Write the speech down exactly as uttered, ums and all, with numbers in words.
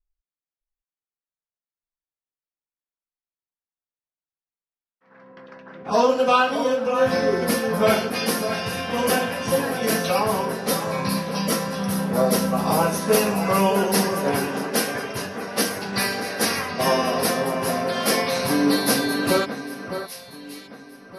Hold the body and blue, but don't let me sing your song. Cause my heart's been broken.